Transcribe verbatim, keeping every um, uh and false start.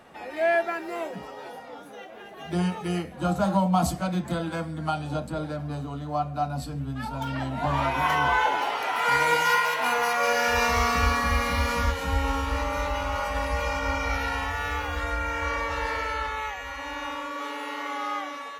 The, the, just like how Massacre, they tell them, the manager tell them there's only one Dana Saint Vincent in